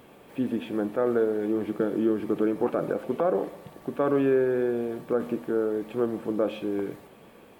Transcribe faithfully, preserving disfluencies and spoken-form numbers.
fizic și mental, e un, jucă, e un jucător important. Iar Scutaro, Scutaro e practic cel mai bun fundaș